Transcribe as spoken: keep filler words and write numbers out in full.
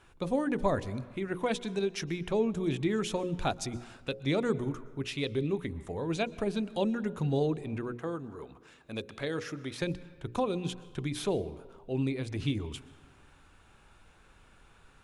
Before departing, he requested that it should be told to his dear son Patsy that the other boot, which he had been looking for, was at present under the commode in the return room, and that the pair should be sent to Cullen's to be sold, only as the heels